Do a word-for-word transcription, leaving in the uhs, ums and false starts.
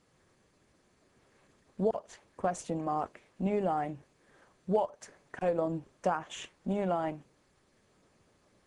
What, question mark, new line. What, colon, dash, new line.